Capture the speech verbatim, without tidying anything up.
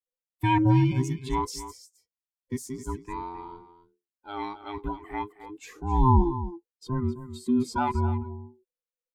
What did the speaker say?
Family isn't just, this is like a, uh, I don't have control sort of suicidal